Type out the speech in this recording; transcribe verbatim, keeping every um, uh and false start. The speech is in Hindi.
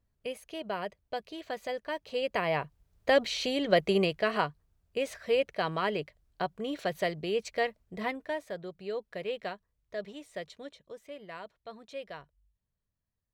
इसके बाद पकी फसल का खेत आया, तब शीलवती ने कहा, इस खेत का मालिक, अपनी फसल बेचकर धन का सदुपयोग करेगा, तभी सचमुच उसे लाभ पहुँचेगा।